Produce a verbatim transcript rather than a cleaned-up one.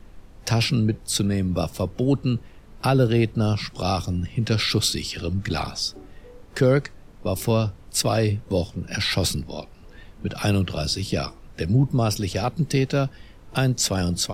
Taschen mitzunehmen war verboten, alle Redner sprachen hinter schusssicherem Glas. Kirk war vor zwei Wochen erschossen worden, mit einunddreißig Jahren. Der mutmaßliche Attentäter, ein zweiundzwanzigjähriger